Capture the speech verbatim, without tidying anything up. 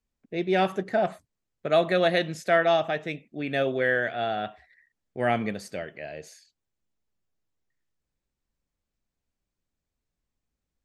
maybe off the cuff, but I'll go ahead and start off. I think we know where uh, where I'm going to start, guys.